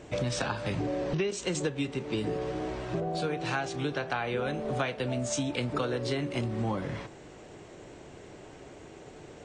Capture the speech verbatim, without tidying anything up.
niya sa akin. This is the beauty pill. So it has glutathione, vitamin C, and collagen, and more.